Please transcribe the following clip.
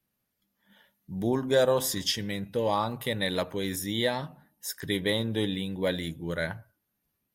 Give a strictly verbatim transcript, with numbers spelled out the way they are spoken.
Bulgaro si cimentò anche nella poesia, scrivendo in lingua ligure.